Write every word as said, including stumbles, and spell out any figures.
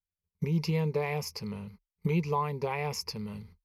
median diastema, midline diastema,